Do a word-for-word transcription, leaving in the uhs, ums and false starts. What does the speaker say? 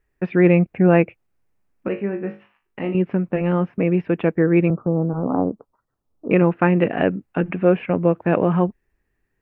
just reading through like like you're like this. I need something else. Maybe switch up your reading plan, or like you know find a, a devotional book that will help